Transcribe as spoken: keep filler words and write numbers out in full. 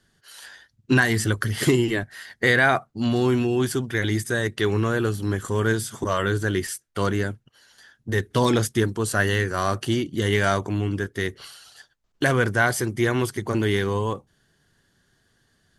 Nadie se lo creía. Era muy, muy surrealista de que uno de los mejores jugadores de la historia de todos los tiempos haya llegado aquí y ha llegado como un D T. La verdad, sentíamos que cuando llegó